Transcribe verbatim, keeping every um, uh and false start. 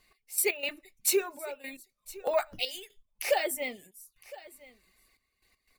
save two brothers or eight cousins. Cousins.